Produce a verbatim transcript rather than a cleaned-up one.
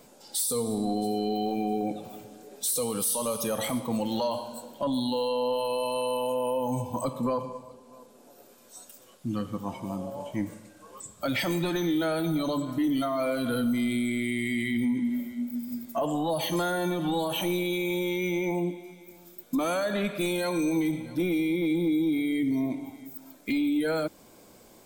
استووا استووا للصلاة يرحمكم الله. الله أكبر. بسم الله الرحمن الرحيم. الحمد لله رب العالمين الرحمن الرحيم مالك يوم الدين إياك